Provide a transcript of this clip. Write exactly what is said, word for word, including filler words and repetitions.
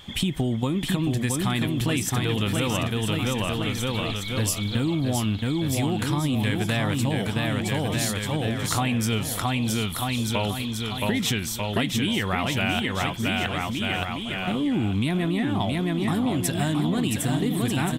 People won't People come to this kind of place to build a villa. Build a villa. There's no one, no of your kind over there at all. Over there at all. There at all. Kinds of, kinds of, kinds of creatures like me are out there. Out there. Out there. Oh, meow meow meow. I want to earn money to live with that.